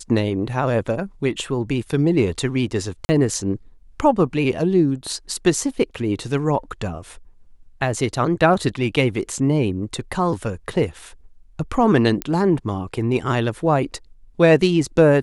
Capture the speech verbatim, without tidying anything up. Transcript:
named, however, which will be familiar to readers of Tennyson, probably alludes specifically to the rock dove, as it undoubtedly gave its name to Culver Cliff, a prominent landmark in the Isle of Wight, where these birds